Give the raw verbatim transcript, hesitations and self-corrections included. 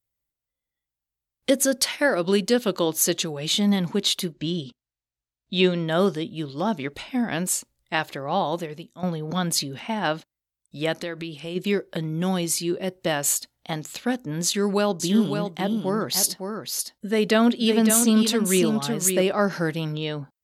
It's a terribly difficult situation in which to be. You know that you love your parents. After all, they're the only ones you have, yet their behavior annoys you at best and threatens your well-being, your well-being at worst. At worst. They don't even, they don't seem, even to, realize seem to realize they are hurting you.